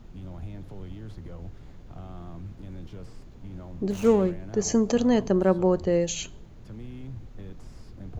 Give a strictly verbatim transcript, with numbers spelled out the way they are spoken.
Джой, ты с интернетом работаешь.